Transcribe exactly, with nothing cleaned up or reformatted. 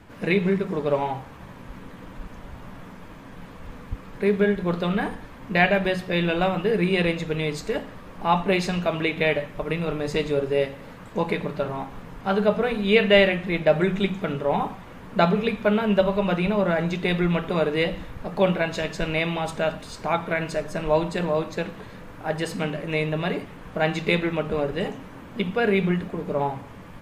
Rebuild கொடுக்குறோம். Rebuild கொடுத்தோன்னே data base ஃபைலெல்லாம் வந்து ரீஅரேஞ்ச் பண்ணி வச்சுட்டு ஆப்ரேஷன் கம்ப்ளீட்டட் அப்படின்னு ஒரு மெசேஜ் வருது. ஓகே கொடுத்துட்றோம். அதுக்கப்புறம் இயர் டைரக்டரி டபுள் கிளிக் பண்ணுறோம். டபுள் கிளிக் பண்ணால் இந்த பக்கம் பார்த்தீங்கன்னா ஒரு அஞ்சு டேபிள் மட்டும் வருது. Account transaction, name master, stock transaction, voucher voucher adjustment, இந்த இந்த மாதிரி ஒரு அஞ்சு டேபிள் மட்டும் வருது. இப்போ ரீபில்ட் கொடுக்குறோம்.